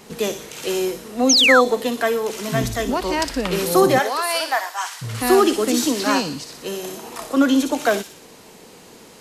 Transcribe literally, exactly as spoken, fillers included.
いて、えー、もう一度ご見解をお願いしたいのと、えー、そうであるとするならば、総理ご自身が、えー、この臨時国会